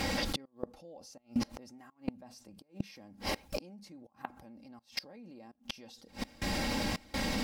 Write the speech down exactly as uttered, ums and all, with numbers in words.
do a report saying there's now an investigation into what happened in Australia just